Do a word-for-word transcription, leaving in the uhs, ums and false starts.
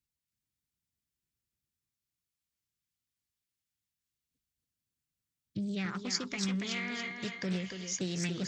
Iya, aku sih pengennya itu deh, si Mango